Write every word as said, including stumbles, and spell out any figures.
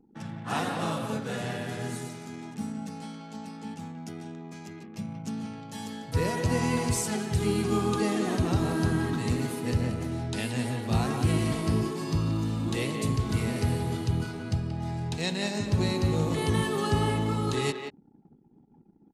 I love the Bears. Verdes el trigo del amanecer en el valle de miel, en el hueco